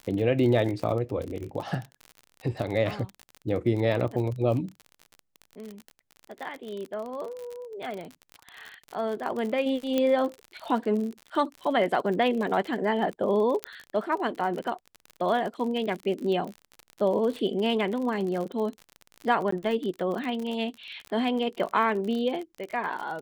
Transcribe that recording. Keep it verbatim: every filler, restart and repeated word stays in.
Hình như nó đi nhanh so với tuổi mình quá. Nên là nghe Ờ. nhiều khi nghe nó Thật. không ngấm. Ừm. Thật ra thì tớ như này này, ờ, dạo gần đây đâu hoặc là không, không phải là dạo gần đây mà nói thẳng ra là tớ tớ khác hoàn toàn với cậu. Tớ lại không nghe nhạc Việt nhiều, tớ chỉ nghe nhạc nước ngoài nhiều thôi. Dạo gần đây thì tớ hay nghe tớ hay nghe kiểu R&B ấy, với cả